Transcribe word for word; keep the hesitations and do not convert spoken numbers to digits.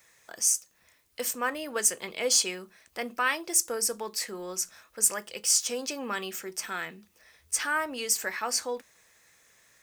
list. If money wasn't an issue, then buying disposable tools was like exchanging money for time, time used for household